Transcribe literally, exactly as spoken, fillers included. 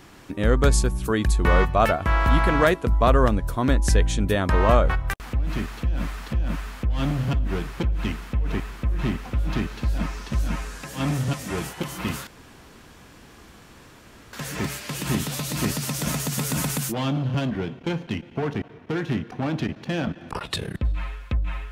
Erebus a three two zero butter. You can rate the butter on the comment section down below. twenty, ten, ten, one hundred fifty, forty, forty, twenty, ten, ten, one hundred fifty, one hundred fifty, forty, thirty, twenty, ten. Butter.